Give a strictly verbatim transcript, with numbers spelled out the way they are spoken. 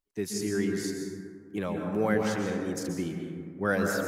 this series, you know, more interesting than it needs to be. Whereas